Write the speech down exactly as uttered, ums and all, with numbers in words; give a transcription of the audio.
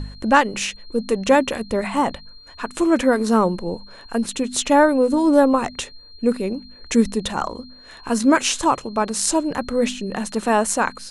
The bench, with the judge at their head, had followed her example, and stood staring with all their might, looking, truth to tell, as much startled by the sudden apparition as the fair sex.